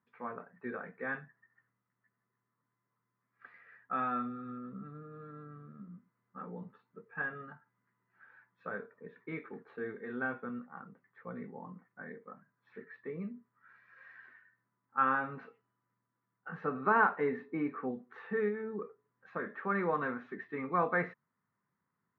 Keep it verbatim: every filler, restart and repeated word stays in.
try that, do that again. Um, I want the pen, so it's equal to eleven and twenty-one over sixteen, and so that is equal to, so twenty-one over sixteen, well basically